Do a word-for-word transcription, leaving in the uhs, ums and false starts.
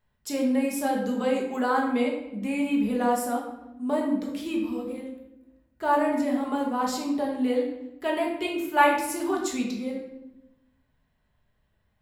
चेन्नईसँ Dubai उड़ानमे देरी भेलासँ मन दुखी भऽ गेल कारण जे हमर वाशिंगटन लेल कनेक्टिंग फ्लाइट सेहो छूटि गेल।